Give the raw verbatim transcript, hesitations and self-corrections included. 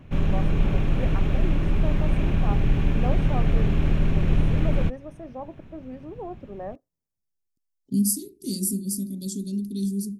Nossa, até isso vai facilitar. Não só a prejuízo, mas às vezes você joga o prejuízo no outro, né? Com certeza, você acaba jogando prejuízo